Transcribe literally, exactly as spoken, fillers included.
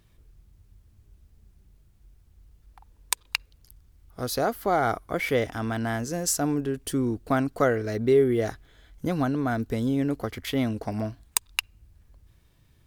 Ɔsoafo a ɔhwɛ amanadze do tuu kwan kɔr Liberia nye hɔn mampanyin no kɔtwetwee nkɔmbɔ.